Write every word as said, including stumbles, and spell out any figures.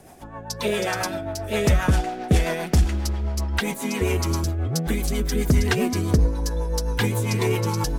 Yeah, yeah, yeah. Pretty lady, pretty, pretty lady, pretty lady,